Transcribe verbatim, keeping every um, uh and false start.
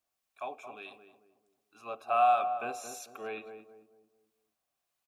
Culturally, Zlatar Beskrid